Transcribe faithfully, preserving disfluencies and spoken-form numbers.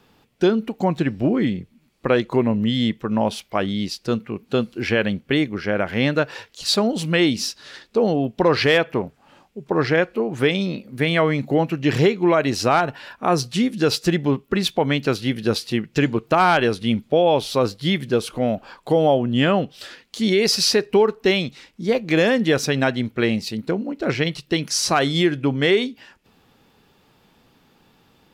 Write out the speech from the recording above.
tanto contribui para a economia e para o nosso país, tanto, tanto gera emprego, gera renda, que são os M E Is. Então, o projeto, o projeto vem, vem ao encontro de regularizar as dívidas, tribu, principalmente as dívidas tributárias, de impostos, as dívidas com, com a União, que esse setor tem. E é grande essa inadimplência. Então, muita gente tem que sair do M E I